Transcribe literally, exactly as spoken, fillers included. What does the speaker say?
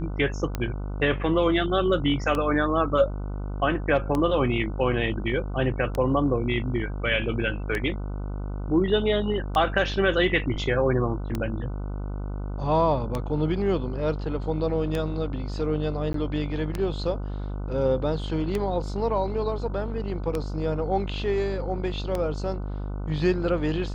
fiyatı satılıyor. Telefonda oynayanlarla bilgisayarda oynayanlar da aynı platformda da oynay- oynayabiliyor. Aynı platformdan da oynayabiliyor. Bayağı lobiden söyleyeyim. Bu yüzden yani arkadaşlarım biraz ayıp etmiş ya oynamamak için bence. Aa bak onu bilmiyordum. Eğer telefondan oynayanla bilgisayar oynayan aynı lobiye girebiliyorsa e, ben söyleyeyim alsınlar, almıyorlarsa ben vereyim parasını. Yani on kişiye on beş lira versen yüz elli lira verirsin.